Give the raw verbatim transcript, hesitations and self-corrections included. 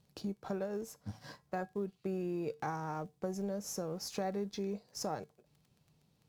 key pillars. That would be uh, business, so strategy. So